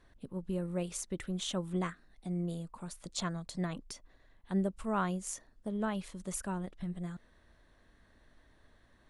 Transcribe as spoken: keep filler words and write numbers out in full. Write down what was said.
It will be a race between Chauvelin and me across the channel tonight, and the prize, the life of the Scarlet Pimpernel.